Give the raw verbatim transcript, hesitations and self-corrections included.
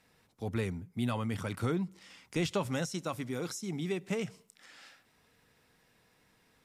Problem. Mein Name ist Michael Köhn. Christoph, merci, darf ich bei euch sein, im I W P?